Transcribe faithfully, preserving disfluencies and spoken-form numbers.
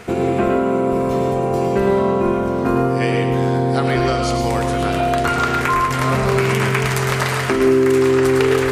Amen. How many loves the Lord tonight?